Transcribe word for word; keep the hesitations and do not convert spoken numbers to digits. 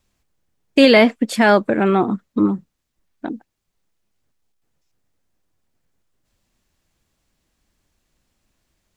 Sí, la he escuchado, pero no, no. No.